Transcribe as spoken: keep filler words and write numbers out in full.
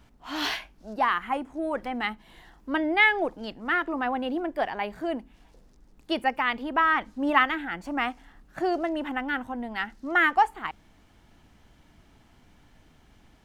อย่าให้พูดได้ไหมมันน่าหงุดหงิดมากรู้ไหมวันนี้ที่มันเกิดอะไรขึ้นกิจการที่บ้านมีร้านอาหารใช่ไหมคือมันมีพนักงานคนนึงนะมาก็สาย